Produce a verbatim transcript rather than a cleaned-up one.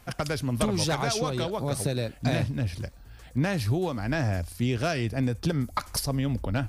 قداش من ضربه توجع شويه وسلام. نهج لا نهج هو معناها في غايه ان تلم اقصى ما يمكن